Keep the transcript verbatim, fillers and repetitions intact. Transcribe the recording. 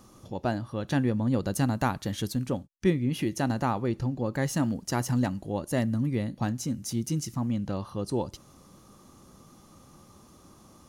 伙伴和战略盟友的加拿大展示尊重，并允许加拿大为通过该项目加强两国在能源、环境及经济方面的合作。